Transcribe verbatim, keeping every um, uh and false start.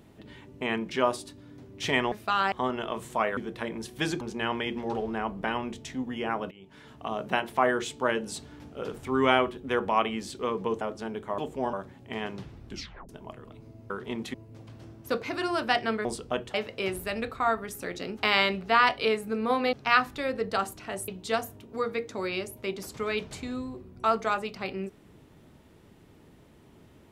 and just channel a ton of fire. The Titan's physical is now made mortal, now bound to reality. Uh, that fire spreads uh, throughout their bodies, uh, both out Zendikar form and destroy them utterly. Into So pivotal event number five is Zendikar Resurgence, and that is the moment after the dust has they just were victorious. They destroyed two Eldrazi Titans.